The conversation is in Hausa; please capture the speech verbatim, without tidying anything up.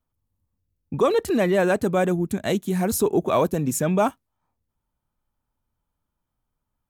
Gwamnatin Najeriya za ta ba da hutun aiki har sau uku a watan Disamba?